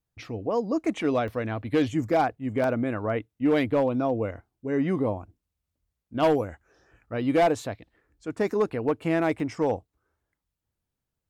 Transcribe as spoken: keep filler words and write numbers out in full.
control. Well, look at your life right now, because you've got you've got a minute, right? You ain't going nowhere. Where are you going? Nowhere, right? You got a second. So take a look at what can I control?